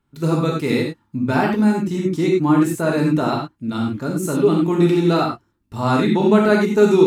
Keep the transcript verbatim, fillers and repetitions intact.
ಹಬ್ಬಕ್ಕೆ Batman theme cake ಮಾಡಿಸ್ತಾರೆ ಅಂತ ನಾನ್ ಕನ್ಸಲ್ಲೂ ಅನ್ಕೊಂಡಿರ್ಲಿಲ್ಲ. ಭಾರಿ ಬೊಂಬಾಟಾಗಿತ್ತದು!